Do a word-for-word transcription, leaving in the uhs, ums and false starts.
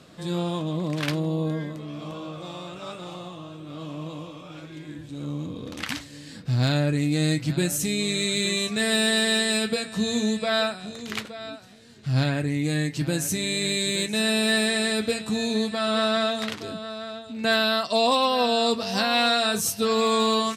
هر یک به سینه بکوبد، هر یک به سینه بکوبد، نه آب هست و